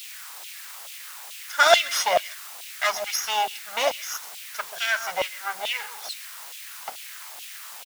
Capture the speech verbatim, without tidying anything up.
Time Shift has received mixed to positive reviews.